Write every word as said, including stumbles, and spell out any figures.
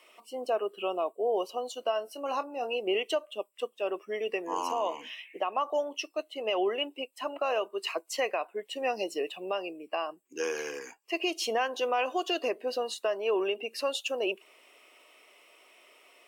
확진자로 드러나고 선수단 이십일 명이 밀접 접촉자로 분류되면서 아. 남아공 축구팀의 올림픽 참가 여부 자체가 불투명해질 전망입니다. 네. 특히 지난 주말 호주 대표 선수단이 올림픽 선수촌에 입